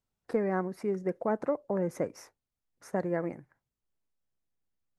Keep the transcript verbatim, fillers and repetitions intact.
Que veamos si es de cuatro o de seis. Estaría bien.